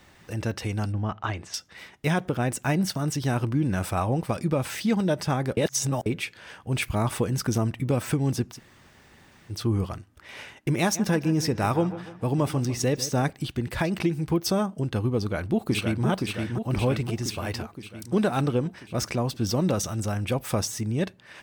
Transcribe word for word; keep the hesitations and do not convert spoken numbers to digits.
Entertainer Nummer eins. Er hat bereits einundzwanzig Jahre Bühnenerfahrung, war über vierhundert Tage Stage und sprach vor insgesamt über fünfundsiebzig Zuhörern. Im ersten Teil ging es ja darum, warum er von sich selbst sagt, ich bin kein Klinkenputzer und darüber sogar ein Buch geschrieben hat. Und heute geht es weiter. Unter anderem, was Klaus besonders an seinem Job fasziniert,